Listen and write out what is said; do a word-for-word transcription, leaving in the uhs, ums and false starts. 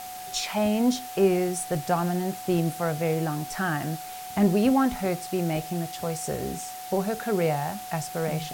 Change is the dominant theme for a very long time, and we want her to be making the choices for her career aspirations.